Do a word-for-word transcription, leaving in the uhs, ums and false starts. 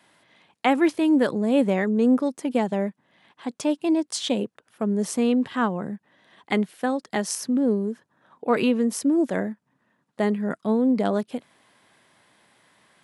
Everything that lay there mingled together, had taken its shape from the same power, and felt as smooth, or even smoother, than her own delicate